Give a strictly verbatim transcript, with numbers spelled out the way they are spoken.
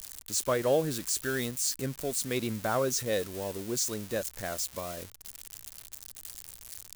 Despite all his experience, impulse made him bow his head while the whistling death passed by.